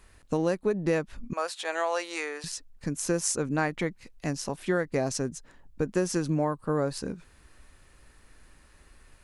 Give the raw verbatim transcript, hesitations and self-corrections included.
The liquid dip most generally used consists of nitric and sulfuric acids, but this is more corrosive.